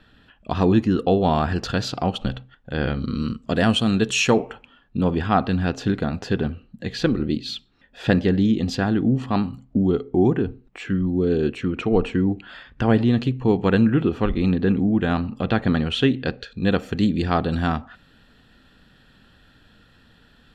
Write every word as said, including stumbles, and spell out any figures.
og har udgivet over halvtreds afsnit. Øhm, og det er jo sådan lidt sjovt, når vi har den her tilgang til det. Eksempelvis fandt jeg lige en særlig uge frem, uge otte tyve toogtyve, der var jeg lige at kigge på, hvordan lyttede folk egentlig den uge der, og der kan man jo se, at netop fordi vi har den her